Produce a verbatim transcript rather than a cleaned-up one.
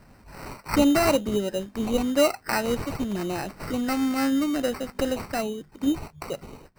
siendo herbívoros, viviendo a veces en manadas, siendo más numerosos que los taurinos.